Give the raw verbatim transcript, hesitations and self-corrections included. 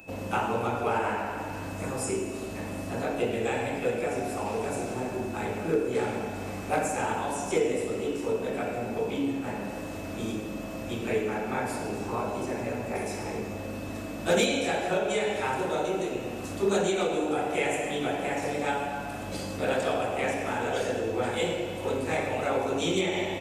ต่ำลงมากกว่าเก้าสิบนะถ้าเป็นไปได้ให้เกินเก้าสิบสองหรือเก้าสิบห้าขึ้นไปเพื่อพยายามรักษาออกซิเจนในส่วนที่ทนไปกับฮีโมโกลบินอันมีมีปริมาณมากสูงพอที่จะให้ร่างกายใช้ตอนนี้จากเคิร์ฟเนี่ยถามพวกเรานิดหนึ่งทุกวันนี้เราดูบัตรแก๊สมีบัตรแก๊สใช่ไหมครับเวลาเจาะบัตรแก๊สมาแล้วเราจะดูว่าเอ๊ะคนไข้ของเราคนนี้เนี่ย